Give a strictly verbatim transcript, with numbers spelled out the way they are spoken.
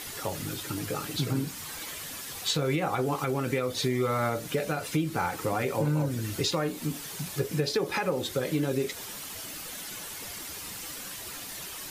Colton, those kind of guys, mm-hmm. right? So yeah, I want I want to be able to uh, get that feedback, right? Of, mm. of, it's like they're still pedals, but you know the